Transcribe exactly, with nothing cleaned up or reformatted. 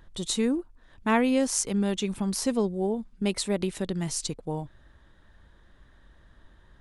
The two, Marius, emerging from civil war, makes ready for domestic war.